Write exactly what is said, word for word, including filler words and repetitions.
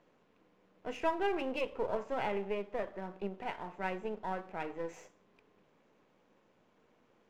A stronger ringgit could also elevate the impact of rising oil prices.